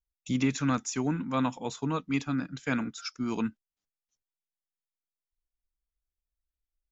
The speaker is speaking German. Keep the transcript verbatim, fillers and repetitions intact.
Die Detonation war noch aus hundert Metern Entfernung zu spüren.